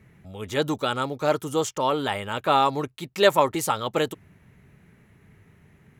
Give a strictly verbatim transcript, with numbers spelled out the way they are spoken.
म्हज्या दुकानामुखार तुजो स्टॉल लायनाका म्हूण कितले फावटीं सांगप रे तुका?